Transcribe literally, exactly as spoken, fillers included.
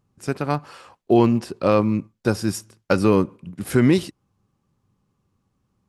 et cetera. Und ähm, das ist, also für mich